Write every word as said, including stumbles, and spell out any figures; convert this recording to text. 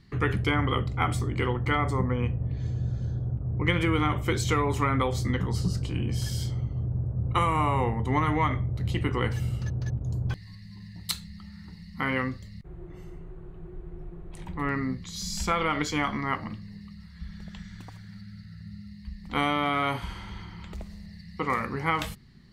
break it down, but I'd absolutely get all the cards on me. We're going to do without Fitzgerald's, Randolph's, and Nichols's keys. Oh, the one I want, the Keeper Glyph. I am... I'm sad about missing out on that one. Uh, but alright, we have